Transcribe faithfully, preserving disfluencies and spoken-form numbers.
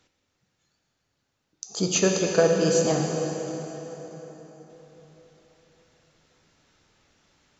Течет река песня.